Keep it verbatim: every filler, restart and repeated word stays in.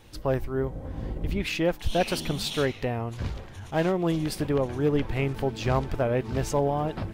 playthrough. If you shift, that just comes straight down. I normally used to do a really painful jump that I'd miss a lot.